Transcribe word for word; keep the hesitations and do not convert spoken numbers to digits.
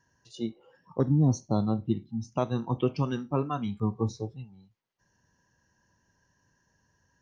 od miasta nad wielkim stawem otoczonym palmami kokosowymi.